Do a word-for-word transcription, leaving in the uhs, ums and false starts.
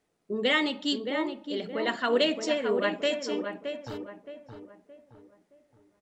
un gran equipo, un gran equipo en la Escuela Jaureche, de Ugarteche.